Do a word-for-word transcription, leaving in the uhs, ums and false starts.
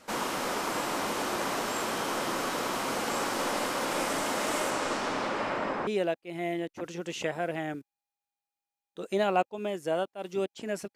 ये इलाके हैं या छोटे छोटे शहर हैं, तो इन इलाकों में ज़्यादातर जो अच्छी नस्ल